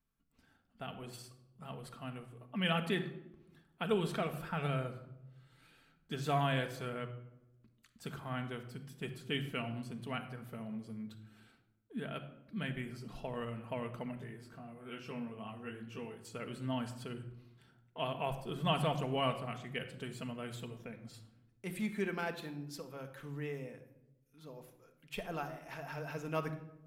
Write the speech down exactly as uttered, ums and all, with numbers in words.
that was that was kind of. I mean, I did. I'd always kind of had a desire to to kind of to, to, to do films and to act in films, and yeah, maybe horror and horror comedy is kind of a genre that I really enjoyed. So it was nice to uh, after it was nice after a while to actually get to do some of those sort of things. If you could imagine sort of a career, sort of like has another